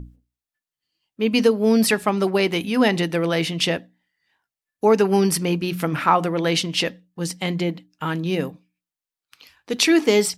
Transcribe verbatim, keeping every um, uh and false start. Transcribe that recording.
Maybe the wounds are from the way that you ended the relationship, or the wounds may be from how the relationship was ended on you. The truth is,